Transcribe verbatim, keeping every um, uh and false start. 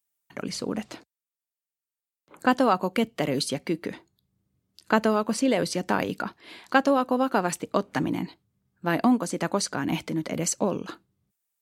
mahdollisuudet. Katoaako ketteryys ja kyky? Katoaako sileys ja taika? Katoaako vakavasti ottaminen? Vai onko sitä koskaan ehtinyt edes olla?